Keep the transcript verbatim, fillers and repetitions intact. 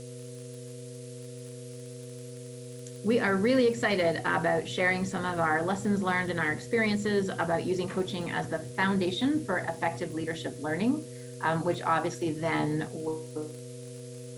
We are really excited about sharing some of our lessons learned and our experiences about using coaching as the foundation for effective leadership learning, um, which obviously then will